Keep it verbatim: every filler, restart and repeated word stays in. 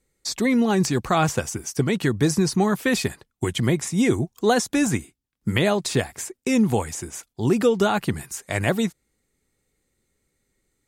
streamlines your processes to make your business more efficient, which makes you less busy. Mail checks, invoices, legal documents, and everything.